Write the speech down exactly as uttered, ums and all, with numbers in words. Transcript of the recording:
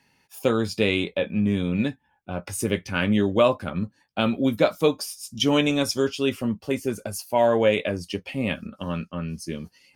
Thursday at noon uh, Pacific time. You're welcome. Um, we've got folks joining us virtually from places as far away as Japan on, on Zoom.